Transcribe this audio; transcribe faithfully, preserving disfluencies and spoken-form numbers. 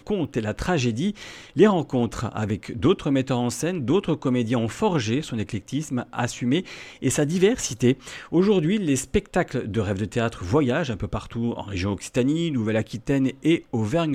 conte la tragédie. Les rencontres avec d'autres metteurs en scène, d'autres comédiens ont forgé son éclectisme assumé et sa diversité. Aujourd'hui, les spectacles de Rêve de théâtre voyagent un peu partout en région Occitanie, Nouvelle-Aquitaine et Auvergne.